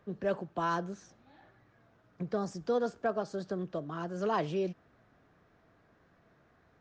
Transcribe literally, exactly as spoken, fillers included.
preocupados. Então, assim, todas as precauções estão tomadas. Lajeado